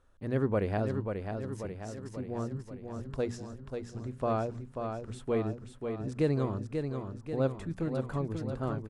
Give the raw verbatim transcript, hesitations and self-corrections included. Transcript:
And everybody has, and everybody has, everybody has, everybody has, everybody has, places, places, twenty-five, persuaded, persuaded, is getting on, is getting on. We'll have two-thirds of Congress in time.